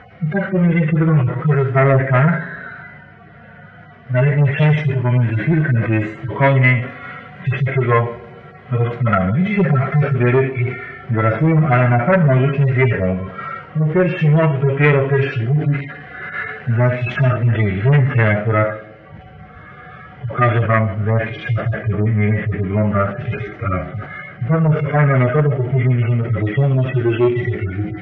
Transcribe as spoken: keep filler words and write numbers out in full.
Tak to mniej więcej wygląda. To jest zaledka. Na jednej części pomiędzy chwilkę, gdzie jest spokojniej, coś takiego rozpinamy. Widzicie, jak te sobie rybki grasują, ale na pewno już nie zjedzą. No pierwszy noc, dopiero pierwszy budzik. Za jakiś czas będzie ich więcej. Akurat pokażę Wam za jakiś czas, jak to mniej więcej wygląda. Na pewno to fajna metoda, bo później będziemy to wyciągnąć i wyrzucić jakieś